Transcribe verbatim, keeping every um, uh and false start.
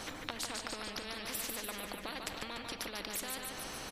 așa că în durere deschize l-am ocupat, m-am titularizat